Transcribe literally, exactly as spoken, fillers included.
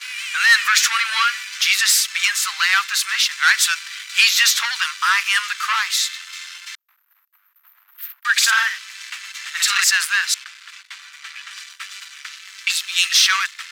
And then verse twenty-one, Jesus begins to lay out this mission, right? So he's just told them, I am the Christ. We're excited until he says this. He's beginning to show it.